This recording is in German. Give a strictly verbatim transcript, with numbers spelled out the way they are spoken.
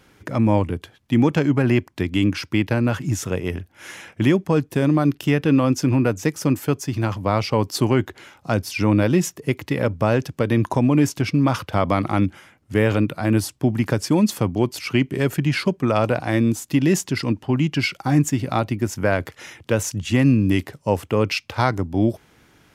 ermordet. Die Mutter überlebte, ging später nach Israel. Leopold Thürmann kehrte neunzehnhundertsechsundvierzig nach Warschau zurück. Als Journalist eckte er bald bei den kommunistischen Machthabern an. Während eines Publikationsverbots schrieb er für die Schublade ein stilistisch und politisch einzigartiges Werk, das Djennik, auf Deutsch Tagebuch.